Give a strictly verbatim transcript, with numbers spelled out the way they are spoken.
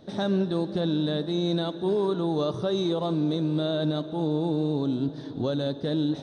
حمدك الذي نقول وخيرا مما نقول ولك الحمد